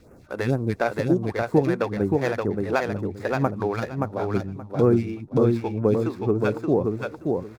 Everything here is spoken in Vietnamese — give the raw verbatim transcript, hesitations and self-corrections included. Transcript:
Đấy là người ta sẽ úp một cái khuôn lên đầu mình, hay là kiểu mình lại là kiểu sẽ mặc đồ lại mặc đồ lại bơi bơi xuống với sự hướng dẫn của hướng dẫn của